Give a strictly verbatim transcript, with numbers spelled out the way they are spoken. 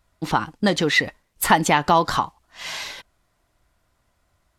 法，那就是参加高考。